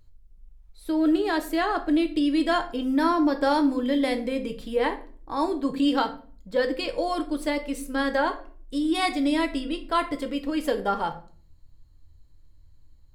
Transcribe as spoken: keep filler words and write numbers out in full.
सोनी आसेआ अपने टीवी दा इन्ना मता मुल्ल लैंदे दिक्खियै अऊं दुखी हा जद् के होर कुसै किसमै दा इ'यै जनेहा टीवी घट्ट च बी थ्होई सकदा हा।